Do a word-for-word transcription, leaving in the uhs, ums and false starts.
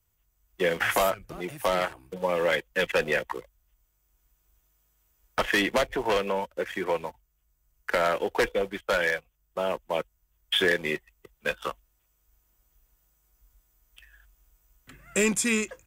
Yemfa nipa human right enfani akro afi matu ho no afi ho no ka o question bi say na ma share ni neso enti